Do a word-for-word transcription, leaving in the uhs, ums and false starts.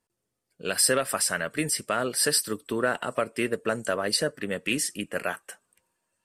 La seva façana principal s'estructura a partir de planta baixa, primer pis i terrat.